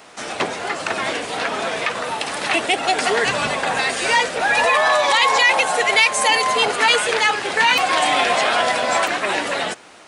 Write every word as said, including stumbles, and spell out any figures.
You guys can bring your life jackets to the next set of teams racing. That would be great.